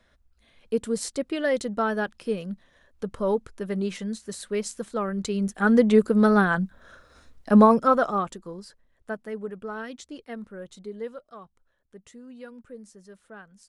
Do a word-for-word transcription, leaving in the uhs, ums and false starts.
It was stipulated by that king, the Pope, the Venetians, the Swiss, the Florentines, and the Duke of Milan, among other articles, that they would oblige the emperor to deliver up the two young princes of France